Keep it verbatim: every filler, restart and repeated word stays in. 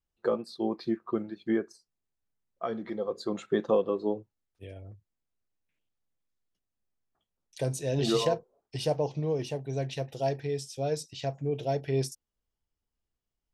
ganz so tiefgründig wie jetzt eine Generation später oder so. Ja. Ganz ehrlich, Ja, ich habe ich hab auch nur, ich habe gesagt, ich habe drei P S zweis, ich habe nur drei P S